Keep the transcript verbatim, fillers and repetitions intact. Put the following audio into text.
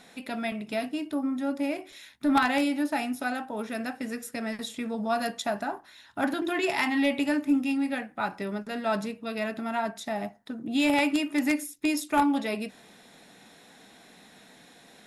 Recommend किया कि तुम जो थे, तुम्हारा ये जो साइंस वाला पोर्शन था, फिजिक्स केमिस्ट्री, वो बहुत अच्छा था और तुम थोड़ी एनालिटिकल थिंकिंग भी कर पाते हो, मतलब लॉजिक वगैरह तुम्हारा अच्छा है, तो ये है कि फिजिक्स भी स्ट्रांग हो जाएगी।